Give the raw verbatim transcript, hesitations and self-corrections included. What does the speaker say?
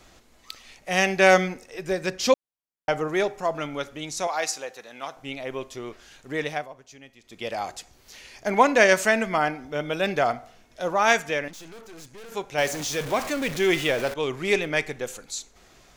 And um, the, the children have a real problem with being so isolated and not being able to really have opportunities to get out. And one day a friend of mine, uh, Melinda, arrived there and she looked at this beautiful place and she said, what can we do here that will really make a difference?